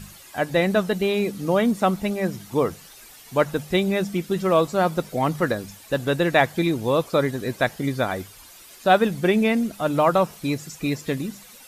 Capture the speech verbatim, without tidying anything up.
At the end of the day, knowing something is good. But the thing is, people should also have the confidence that whether it actually works or it is, it's actually a hype. So I will bring in a lot of cases, case studies